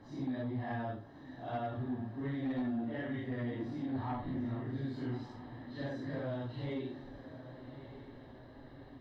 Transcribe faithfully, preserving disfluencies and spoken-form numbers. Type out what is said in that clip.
team that we have, uh, who bring in every day. Stephen Hopkins, our producers, Jessica, Kate,